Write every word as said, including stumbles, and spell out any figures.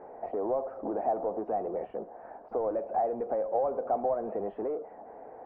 She works with the help of this animation. So let's identify all the components initially.